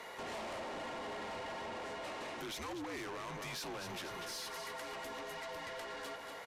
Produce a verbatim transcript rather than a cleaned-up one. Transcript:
There's no way around diesel engines.